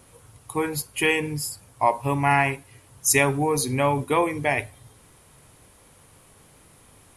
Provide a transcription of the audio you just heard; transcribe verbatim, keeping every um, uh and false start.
Constrained of her mind, there was no going back.